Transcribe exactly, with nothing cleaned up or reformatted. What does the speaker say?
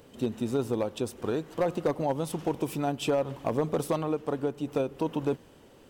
Conștientizeze la acest proiect. Practic, acum avem suportul financiar, avem persoanele pregătite, totul de